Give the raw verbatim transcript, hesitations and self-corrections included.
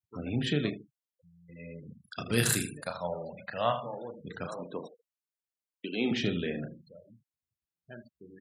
פנים שלי, הבכי, ככה הוא נקרא, וככה מתוך שירים של